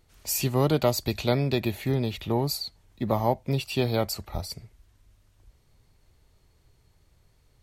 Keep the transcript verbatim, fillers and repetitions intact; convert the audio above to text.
Sie wurde das beklemmende Gefühl nicht los, überhaupt nicht hierher zu passen.